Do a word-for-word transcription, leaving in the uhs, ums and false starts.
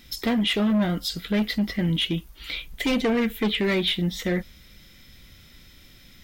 substantial amounts of latent energy through the refrigeration circuit.